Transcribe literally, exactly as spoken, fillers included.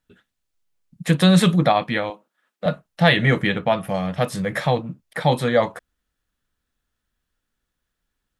就真的是不达标，那他也没有别的办法，他只能靠靠着要